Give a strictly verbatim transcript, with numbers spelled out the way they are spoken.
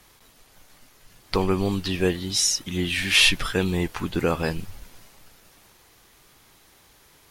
Dans le monde d'Ivalice, il est juge suprême et époux de la reine.